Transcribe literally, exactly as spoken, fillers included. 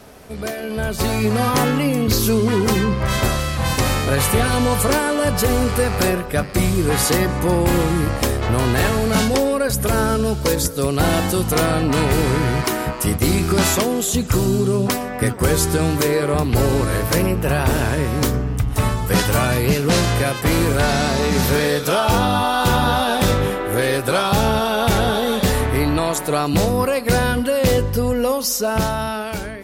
Bel nasino all'insù, restiamo fra la gente per capire se poi non è un amore strano questo nato tra noi. Ti dico e son sicuro che questo è un vero amore, vedrai, vedrai e lo capirai, vedrai, vedrai, il nostro amore è grande e tu lo sai.